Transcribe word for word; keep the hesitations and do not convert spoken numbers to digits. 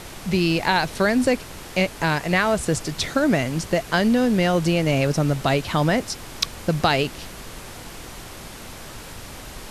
The uh, forensic uh, analysis determined that unknown male D N A was on the bike helmet, the bike,